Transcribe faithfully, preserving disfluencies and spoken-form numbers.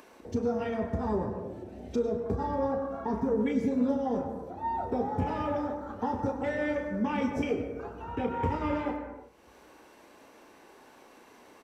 to the higher power, to the power of the risen Lord, the power of the Almighty, the power